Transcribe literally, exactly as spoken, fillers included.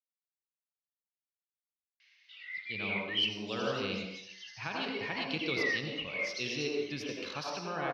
you know, is learning how do you how do you get those inputs? Is it does the customer